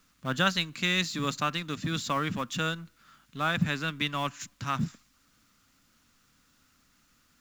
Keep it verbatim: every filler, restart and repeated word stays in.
But just in case you were starting to feel sorry for Chen, life hasn't been all tough.